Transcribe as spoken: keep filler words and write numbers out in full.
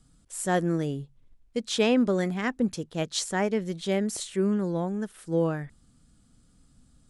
Suddenly, the Chamberlain happened to catch sight of the gems strewn along the floor.